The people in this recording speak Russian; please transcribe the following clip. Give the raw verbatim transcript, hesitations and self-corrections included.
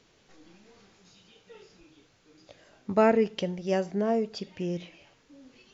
барыкин я знаю теперь